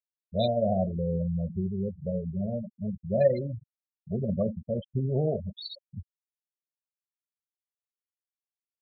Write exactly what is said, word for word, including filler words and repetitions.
Well, howdy there, my people. It's Brother John, and today we're going to break the first two rules.